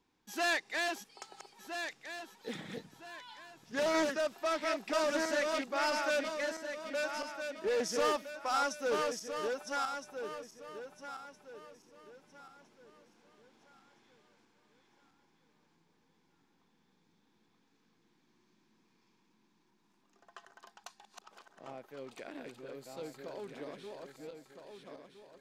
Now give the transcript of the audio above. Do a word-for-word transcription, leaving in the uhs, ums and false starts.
Sickest! Sickest! Sickest! Use the fucking cul-de-sac, you bastard! You soft bastard! You bastard! You bastard! I feel good. I feel so cold, Josh. I feel so cold, Josh.